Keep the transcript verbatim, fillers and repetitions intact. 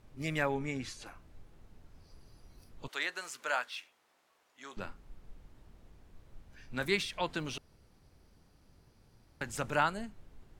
nie miało miejsca. Oto jeden z braci, Juda, na wieść o tym, że zabrany,